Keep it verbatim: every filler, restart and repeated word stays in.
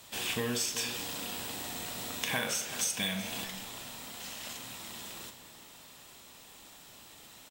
First test stand.